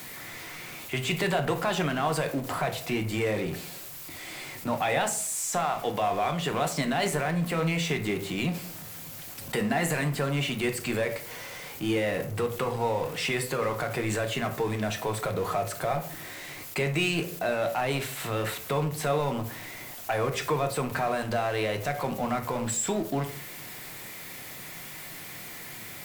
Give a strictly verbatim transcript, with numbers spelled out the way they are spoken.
Že či teda dokážeme naozaj upchať tie diery. No a ja sa obávam, že vlastne najzraniteľnejšie deti, ten najzraniteľnejší detský vek je do toho šiesteho roka, kedy začína povinná školská dochádzka, kedy e, aj v, v tom celom aj očkovacom kalendári, aj takom onakom sú